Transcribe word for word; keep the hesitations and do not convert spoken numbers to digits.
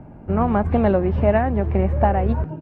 No, más que me lo dijera, yo quería estar ahí.